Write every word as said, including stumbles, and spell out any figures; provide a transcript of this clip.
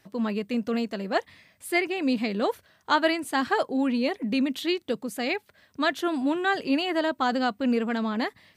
மையத்தின் துணைத் தலைவர் செர்கே மிஹைலோவ், அவரின் சக ஊழியர் டிமிட்ரி டொகுசேவ் மற்றும் முன்னாள் இணையதள பாதுகாப்பு நிறுவனமான